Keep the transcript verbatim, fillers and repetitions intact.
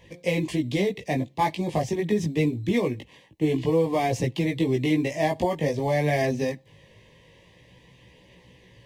entry gate and parking facilities being built to improve uh, security within the airport, as well as uh,